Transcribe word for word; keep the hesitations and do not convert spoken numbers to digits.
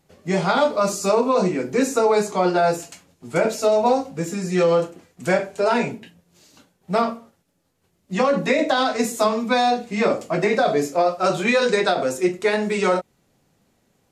You have a server here. This server is called as web server. This is your web client. Now, your data is somewhere here, a database, a, a real database. It can be your